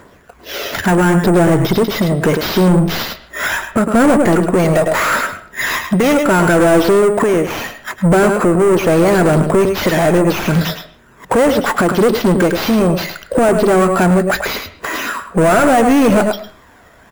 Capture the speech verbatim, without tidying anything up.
Abantu baragira ekiziga kingi bakaba batarikwenda kufa bekanga baza okwezi bakubuuza yaba nkwekira habe buzima kwezi kukagira ekiziga kingi kwagira wakame kuti waba biha